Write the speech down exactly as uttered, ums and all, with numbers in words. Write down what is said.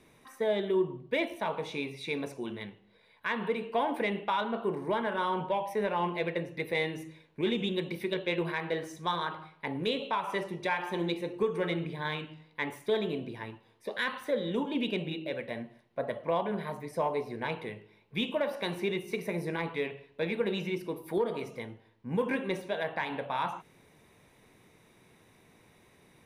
absolute bits out of Seamus Coleman. I'm very confident Palmer could run around, boxes around Everton's defense, really being a difficult player to handle, smart, and make passes to Jackson, who makes a good run in behind, and Sterling in behind. So absolutely we can beat Everton, but the problem has we saw against United. We could have conceded six against United, but we could have easily scored four against them. Mudryk misspelled a time to pass.